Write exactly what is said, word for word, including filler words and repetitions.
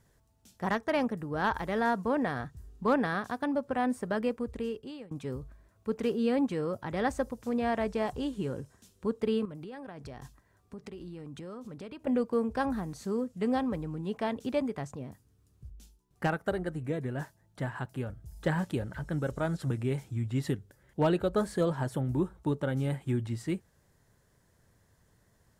Karakter yang kedua adalah Bona. Bona akan berperan sebagai putri Yeonju. Putri Yeonju adalah sepupunya Raja Ihyul, putri mendiang raja. Putri Yeonju menjadi pendukung Kang Han-soo dengan menyembunyikan identitasnya. Karakter yang ketiga adalah Cha Ha-kyon. Cha Ha-kyon akan berperan sebagai Yoo Ji-sun, wali kota Seoul Ha Song-bu, putranya Yoo Ji-si.